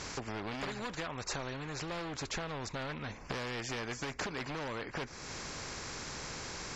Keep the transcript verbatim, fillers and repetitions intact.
Probably wouldn't. But it would get on the telly. I mean, there's loads of channels now, isn't there? There is, yeah. They couldn't ignore it, could